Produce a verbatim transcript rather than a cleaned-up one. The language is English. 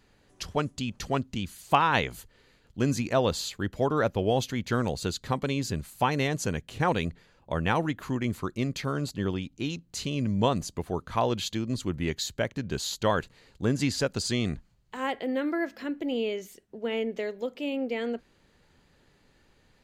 twenty twenty-five. Lindsay Ellis, reporter at the Wall Street Journal, says companies in finance and accounting are now recruiting for interns nearly eighteen months before college students would be expected to start. Lindsay, set the scene. At a number of companies, when they're looking down the